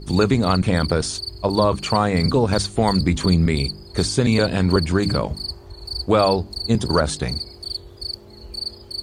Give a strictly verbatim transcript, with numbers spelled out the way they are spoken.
living on campus, a love triangle has formed between me, Ksenia and Rodrigo. Well, interesting.